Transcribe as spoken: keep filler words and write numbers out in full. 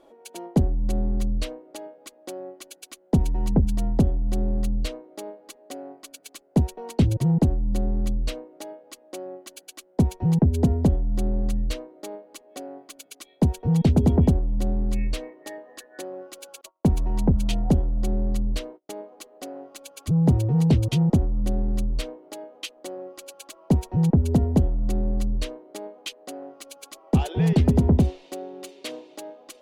Ale.